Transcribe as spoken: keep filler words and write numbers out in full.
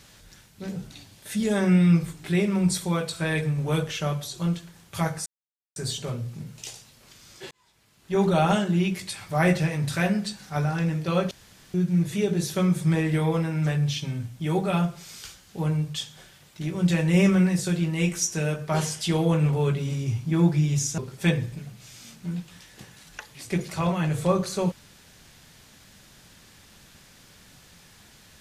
vielen Plenumsvorträgen, Workshops und Praxisstunden. Yoga liegt weiter im Trend. Allein im Deutschen üben vier bis fünf Millionen Menschen Yoga und die Unternehmen ist so die nächste Bastion, wo die Yogis finden. Es gibt kaum eine Volkshochschule